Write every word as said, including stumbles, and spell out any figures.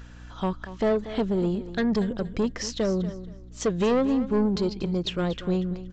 Hawk fell heavily under a big stone, severely wounded in its right wing.